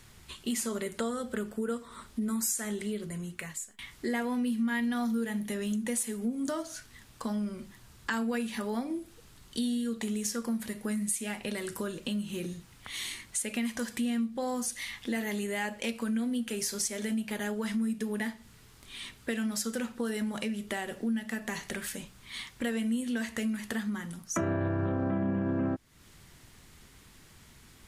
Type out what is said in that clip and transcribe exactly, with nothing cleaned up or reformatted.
Y sobre todo procuro no salir de mi casa. Lavo mis manos durante veinte segundos con agua y jabón y utilizo con frecuencia el alcohol en gel. Sé que en estos tiempos la realidad económica y social de Nicaragua es muy dura, pero nosotros podemos evitar una catástrofe. Prevenirlo está en nuestras manos.